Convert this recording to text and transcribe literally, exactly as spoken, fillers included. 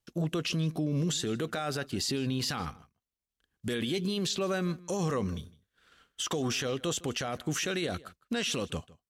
útočníků musil dokázati silný sám. Byl jedním slovem ohromný. Zkoušel to zpočátku všelijak, nešlo to.